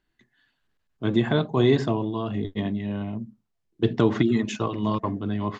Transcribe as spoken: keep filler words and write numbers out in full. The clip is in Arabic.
فدي حاجة كويسة والله يعني. آه، بالتوفيق إن شاء الله، ربنا يوفق.